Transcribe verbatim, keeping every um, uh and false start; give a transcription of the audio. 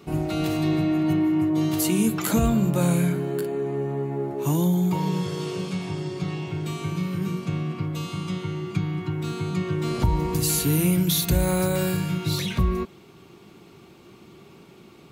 till you come back home. The same stars